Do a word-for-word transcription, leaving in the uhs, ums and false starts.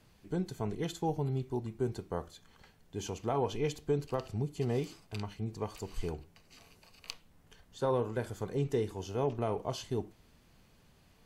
De punten van de eerstvolgende meeple die punten pakt. Dus als blauw als eerste punt pakt, moet je mee en mag je niet wachten op geel. Stel dat we leggen van één tegel zowel blauw als geel